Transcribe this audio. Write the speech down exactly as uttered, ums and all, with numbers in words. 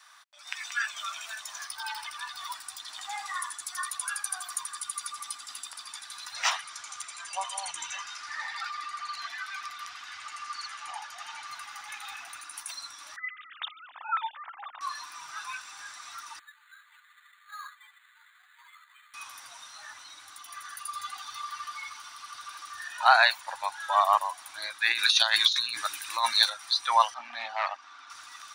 Ay por favor, me de la chai using ban long era festival kan ne ha